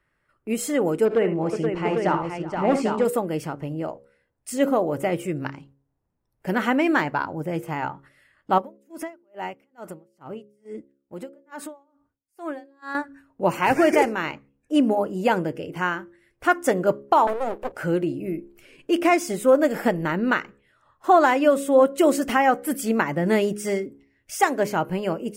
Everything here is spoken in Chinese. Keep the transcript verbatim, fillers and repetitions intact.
于是我就对模型拍照，模型就送给小朋友，之后我再去买，可能还没买吧，我在猜哦。老公出差回来看到怎么少一只，我就跟他说送人啦，我还会再买一模一样的给他。他整个暴露不可理喻，一开始说那个很难买，后来又说就是他要自己买的那一只，像个小朋友一直